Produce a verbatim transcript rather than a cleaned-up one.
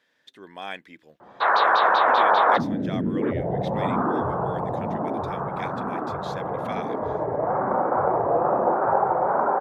Just to remind people, we did an excellent job earlier of explaining where we were in the country by the time we got to nineteen seventy-five.